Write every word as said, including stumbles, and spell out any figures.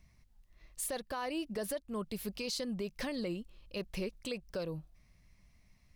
ਸਰਕਾਰੀ gazette notification ਦੇਖਣ ਲਈ ਇੱਥੇ ਕਲਿੱਕ ਕਰੋ।